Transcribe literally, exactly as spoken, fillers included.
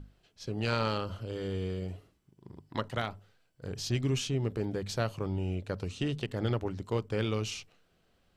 σε μια ε, μακρά ε, σύγκρουση με πενηνταεξάχρονη κατοχή και κανένα πολιτικό τέλος